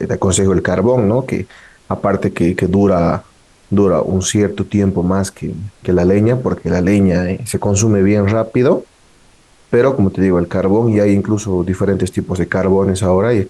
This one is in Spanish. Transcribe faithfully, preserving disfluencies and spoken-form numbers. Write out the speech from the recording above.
te aconsejo el carbón, ¿no? Que aparte que, que dura, dura un cierto tiempo más que, que la leña, porque la leña eh, se consume bien rápido, pero como te digo, el carbón, y hay incluso diferentes tipos de carbones ahora, y